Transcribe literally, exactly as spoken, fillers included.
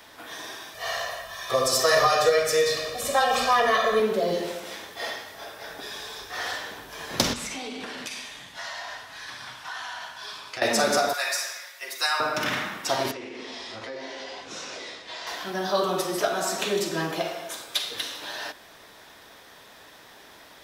Got to stay hydrated. Let's see if I can climb out the window. Escape. Okay, toe taps next. Hips down, tap your feet. Okay. I'm going to hold on to this like my security blanket.